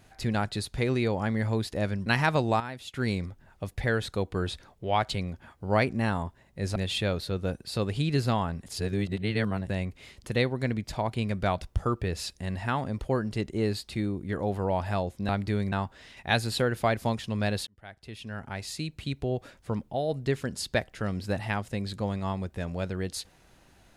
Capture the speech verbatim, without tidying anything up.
to Not Just Paleo. I'm your host, Evan, and I have a live stream of Periscopers watching right now is on this show. So the so the heat is on. So the thing. Today we're going to be talking about purpose and how important it is to your overall health. Now I'm doing now as a certified functional medicine practitioner, I see people from all different spectrums that have things going on with them, whether it's